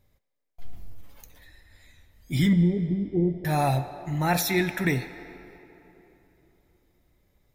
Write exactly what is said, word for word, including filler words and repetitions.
He may be at Marseille today.